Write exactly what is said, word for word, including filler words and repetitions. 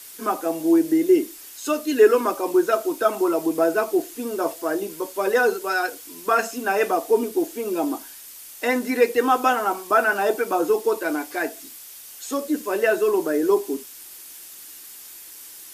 makambo ebele soki lelo makambo eza kotambola boye baza kofinga Fally Fally basi na ye bakomi kofingama indirectement bana na bana na ye pe bazokota na kati soki Fally azoloba eloko